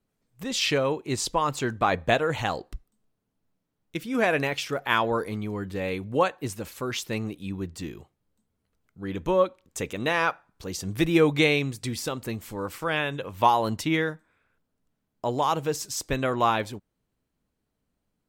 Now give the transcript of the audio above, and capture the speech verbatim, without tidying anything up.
This show is sponsored by BetterHelp. If you had an extra hour in your day, what is the first thing that you would do? Read a book, take a nap, play some video games, do something for a friend, volunteer. A lot of us spend our lives